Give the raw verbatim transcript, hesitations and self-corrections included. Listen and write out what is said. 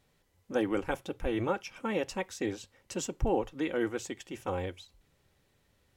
They will have to pay much higher taxes to support the over sixty-fives.